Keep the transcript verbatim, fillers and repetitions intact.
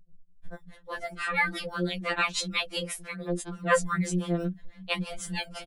It wasn't that early one like that I should make the experiments of mesmerizing him and his neck.